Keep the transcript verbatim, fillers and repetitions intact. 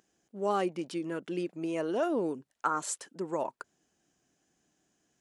"Why did you not leave me alone?" asked the rock.